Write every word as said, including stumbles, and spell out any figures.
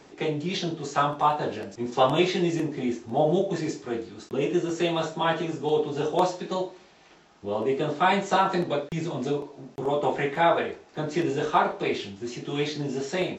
conditioned to some pathogens. Inflammation is increased, more mucus is produced. Later the same asthmatics go to the hospital. Well, they can find something, but he's on the road of recovery. Consider the heart patient, the situation is the same.